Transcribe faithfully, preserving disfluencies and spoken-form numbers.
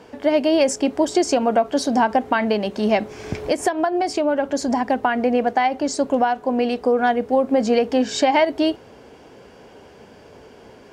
रह गई है, इसकी पुष्टि सीएमओ डॉक्टर सुधाकर पांडे ने की है। इस संबंध में सीएमओ डॉक्टर सुधाकर पांडे ने बताया कि शुक्रवार को मिली कोरोना रिपोर्ट में जिले के शहर की